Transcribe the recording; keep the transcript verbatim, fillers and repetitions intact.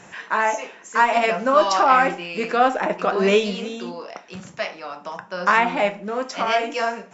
I I have no choice because I've got lazy. To inspect your daughter's room I have no choice. And then